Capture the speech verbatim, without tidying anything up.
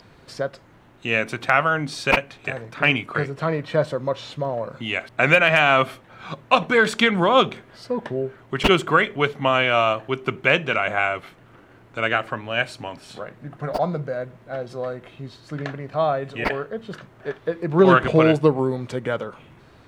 set. Yeah, it's a tavern set. Yeah, tiny, tiny crate. Because the tiny chests are much smaller. Yes. And then I have a bearskin rug. So cool. Which goes great with my uh, with the bed that I have that I got from last month's. Right. You can put it on the bed as like he's sleeping beneath hides, yeah. or it just it, it really pulls it, the room together.